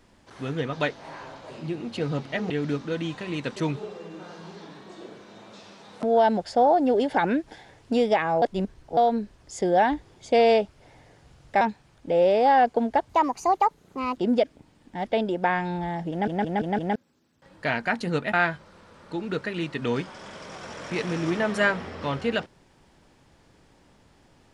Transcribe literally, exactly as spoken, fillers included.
Với người mắc bệnh, những trường hợp ép một đều được đưa đi cách ly tập trung. Mua một số nhu yếu phẩm như gạo, thịt, tôm, sữa, xe, cam để cung cấp cho một số chốt kiểm dịch ở trên địa bàn huyện Nam. Cả các trường hợp ép ba cũng được cách ly tuyệt đối. Huyện miền núi Nam Giang còn thiết lập